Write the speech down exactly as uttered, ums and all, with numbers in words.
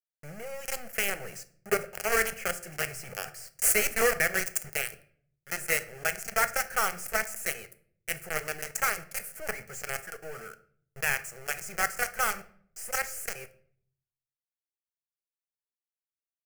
million families who have already trusted LegacyBox. Save your memories today. Visit LegacyBox.com slash save, and for a limited time, get forty percent off your order. That's LegacyBox.com slash save.